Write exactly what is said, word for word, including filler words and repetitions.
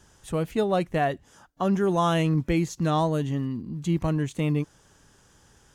So I feel like that underlying base knowledge and deep understanding